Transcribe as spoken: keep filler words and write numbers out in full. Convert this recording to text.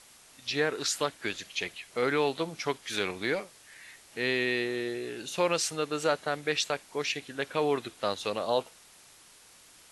ciğer ıslak gözükecek. Öyle oldu mu çok güzel oluyor. Ee, sonrasında da zaten beş dakika o şekilde kavurduktan sonra alt